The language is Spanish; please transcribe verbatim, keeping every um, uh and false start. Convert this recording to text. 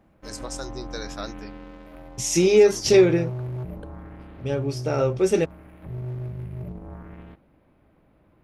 Es bastante interesante. Sí, es chévere. Me ha gustado. Pues el